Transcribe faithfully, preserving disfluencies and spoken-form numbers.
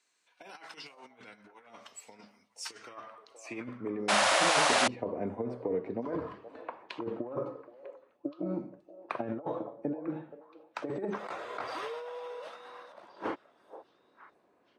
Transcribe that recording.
Ein Akkuschrauber mit einem Bohrer von ca. zehn Millimeter. Also ich habe einen Holzbohrer genommen, der bohrt um ein Loch in den Deckel.